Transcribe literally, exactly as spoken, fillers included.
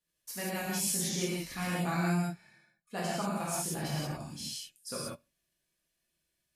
Wenn da nichts drin steht, keine Bange, vielleicht kommt was, vielleicht aber auch nicht. So.